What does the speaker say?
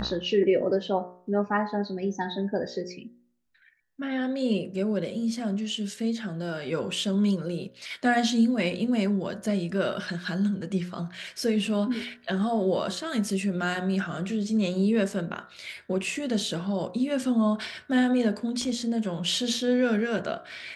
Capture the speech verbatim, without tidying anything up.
始去旅游的时候，有没有发生什么印象深刻的事情？迈阿密给我的印象就是非常的有生命力，当然是因为因为我在一个很寒冷的地方，所以说，嗯然后我上一次去迈阿密好像就是今年一月份吧，我去的时候一月份哦，迈阿密的空气是那种湿湿热热的，